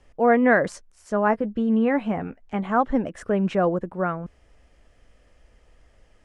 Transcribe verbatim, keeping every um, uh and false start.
or a nurse, so I could be near him and help him," exclaimed Joe with a groan.